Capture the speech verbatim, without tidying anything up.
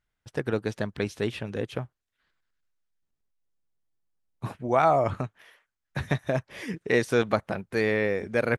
Este creo que está en PlayStation, de hecho. ¡Wow! Eso es bastante de